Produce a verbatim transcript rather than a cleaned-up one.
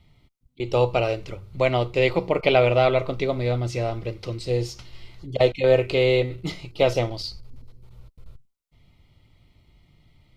Y todo para adentro. Bueno, te dejo porque la verdad hablar contigo me dio demasiada hambre, entonces ya hay que ver qué, qué hacemos.